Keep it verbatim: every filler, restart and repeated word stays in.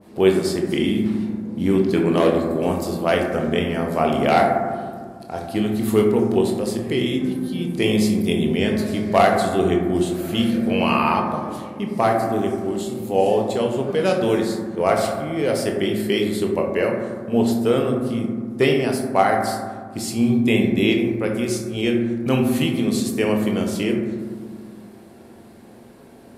Depois da C P I, e o Tribunal de Contas vai também avaliar aquilo que foi proposto para a C P I, de que tem esse entendimento que parte do recurso fique com a APA e parte do recurso volte aos operadores. Eu acho que a C P I fez o seu papel, mostrando que tem as partes que se entenderem para que esse dinheiro não fique no sistema financeiro